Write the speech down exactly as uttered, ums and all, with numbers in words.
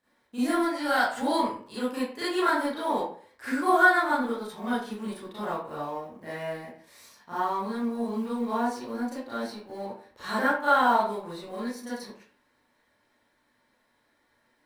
미세먼지가 좀 이렇게 뜨기만 해도 그거 하나만으로도 정말 기분이 좋더라고요. 네. 아, 오늘 뭐 운동도 하시고 산책도 하시고 바닷가도 보시고 오늘 진짜 저,